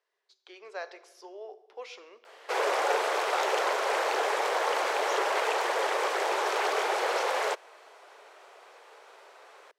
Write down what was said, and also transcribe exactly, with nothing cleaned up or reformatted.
gegenseitig so pushen.